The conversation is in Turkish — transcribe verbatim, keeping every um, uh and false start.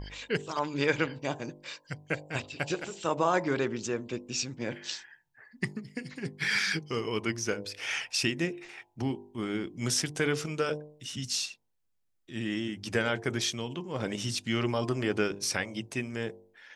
Sanmıyorum yani. Açıkçası sabaha görebileceğimi pek düşünmüyorum. O, o da güzelmiş. Şeyde bu e, Mısır tarafında hiç e, giden arkadaşın oldu mu? Hani hiç bir yorum aldın mı ya da sen gittin mi?